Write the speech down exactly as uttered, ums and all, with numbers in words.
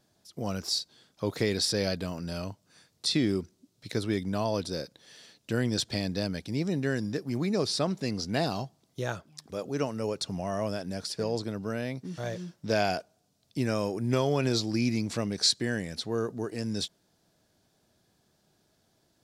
One, it's okay to say I don't know. Two, because we acknowledge that during this pandemic, and even during th- we, we know some things now. Yeah. But we don't know what tomorrow and that next hill is going to bring. Right. That, you know, no one is leading from experience. We're we're in this